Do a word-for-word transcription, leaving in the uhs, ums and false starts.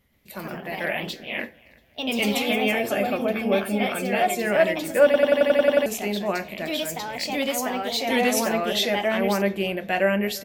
become a better engineer. In ten years, I hope to be working on net zero energy building, sustainable architecture. Through this fellowship, I want to gain a better understanding.